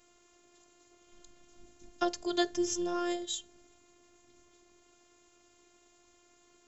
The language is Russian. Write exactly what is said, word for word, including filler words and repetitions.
Откуда ты знаешь?